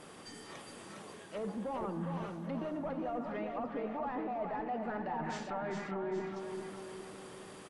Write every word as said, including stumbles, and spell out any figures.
It's gone. Did anybody else ring? Okay, go ahead, Alexander. Sorry, please.